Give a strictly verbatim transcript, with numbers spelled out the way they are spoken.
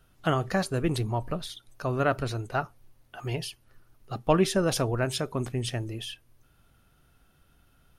En el cas de béns immobles, caldrà presentar, a més, la pòlissa d'assegurança contra incendis.